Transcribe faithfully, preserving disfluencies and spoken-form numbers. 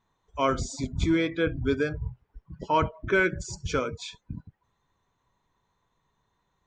or situated within Hordkirk's church.